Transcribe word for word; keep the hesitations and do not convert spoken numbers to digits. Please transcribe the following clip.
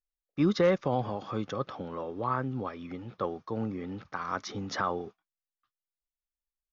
表姐放學去咗銅鑼灣維園道公園打韆鞦